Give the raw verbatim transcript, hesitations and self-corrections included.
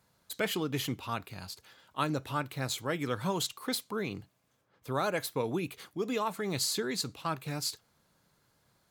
Special Edition Podcast. I'm the podcast's regular host, Chris Breen. Throughout Expo Week, we'll be offering a series of podcasts